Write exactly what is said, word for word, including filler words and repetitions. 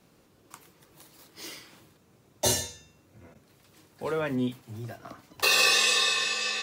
俺はに。にだな。